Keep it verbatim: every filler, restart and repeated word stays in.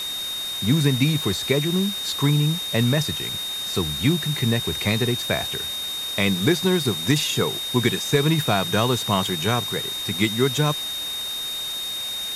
Use Indeed for scheduling, screening, and messaging so you can connect with candidates faster. And listeners of this show will get a seventy-five dollars sponsored job credit to get your job